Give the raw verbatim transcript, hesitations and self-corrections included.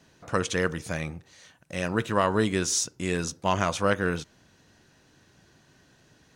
approach to everything. And Ricky Rodriguez is Blumhouse Records.